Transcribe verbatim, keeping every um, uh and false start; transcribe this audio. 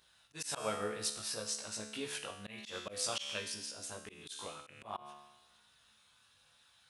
This, however, is possessed as a gift of nature by such places as have been described above.